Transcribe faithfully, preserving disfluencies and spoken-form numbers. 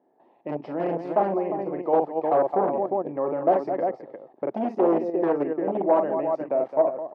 and drains finally into the Gulf of California in northern Mexico. But these days, barely any water makes it that far.